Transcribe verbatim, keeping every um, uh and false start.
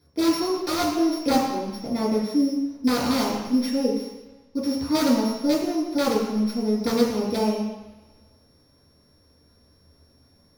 They hold obvious deference that neither he nor I can trace, which is parting us further and further from each other day by day.